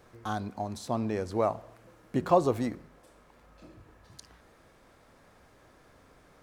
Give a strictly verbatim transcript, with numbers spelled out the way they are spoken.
and on Sunday as well, because of you.